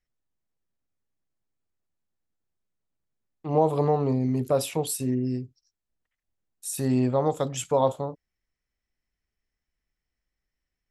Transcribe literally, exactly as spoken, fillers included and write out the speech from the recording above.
Moi, vraiment, mes, mes passions, c'est, c'est vraiment faire du sport à fond.